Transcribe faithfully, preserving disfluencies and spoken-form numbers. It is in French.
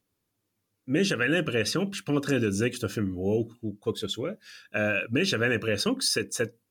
Mais j'avais l'impression, puis je suis pas en train de dire que c'est un film woke ou quoi que ce soit, euh, mais j'avais l'impression que cette, cette